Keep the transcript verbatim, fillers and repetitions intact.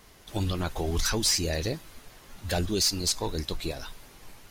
Ondonako ur-jauzia ere galdu ezinezko geltokia da.